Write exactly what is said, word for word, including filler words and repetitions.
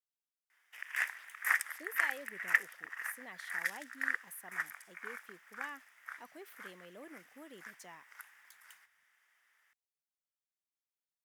Tsuntsaye guda uku suna shawagi a sama, a gefe kuma akwai fure mai launin kore da ja.